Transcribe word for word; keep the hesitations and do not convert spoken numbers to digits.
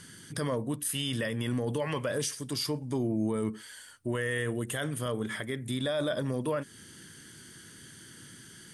انت موجود فيه، لان الموضوع ما بقاش فوتوشوب و... و... وكانفا والحاجات دي. لا لا، الموضوع